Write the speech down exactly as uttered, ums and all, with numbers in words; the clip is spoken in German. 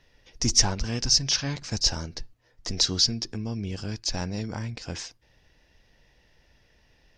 Die Zahnräder sind schräg verzahnt, denn so sind immer mehrere Zähne im Eingriff.